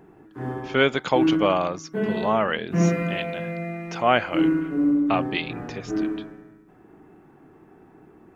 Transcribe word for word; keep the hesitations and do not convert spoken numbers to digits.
Further cultivars Polaris and Taihope are being tested.